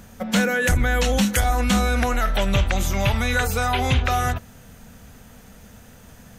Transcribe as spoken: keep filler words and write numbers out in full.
Pero ella me busca una demonia cuando con su amiga se juntan.